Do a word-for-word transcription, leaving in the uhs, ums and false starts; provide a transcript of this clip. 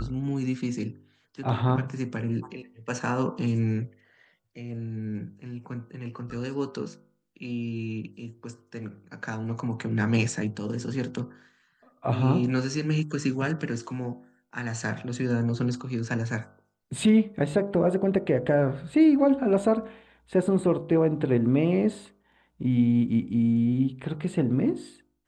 es muy difícil. Yo tuve que Ajá, participar el, el año pasado en, en, en el, cuen- en el conteo de votos y, y pues ten- a cada uno como que una mesa y todo eso, ¿cierto? Y ajá. no sé si en México es igual, pero es como al azar, los ciudadanos son escogidos al azar. Sí, exacto. Haz de cuenta que acá, sí, igual, al azar, se hace un sorteo entre el mes y, y, y creo que es el mes.